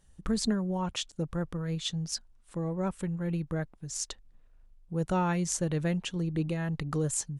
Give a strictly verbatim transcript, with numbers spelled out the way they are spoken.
The prisoner watched the preparations for a rough and ready breakfast, with eyes that eventually began to glisten.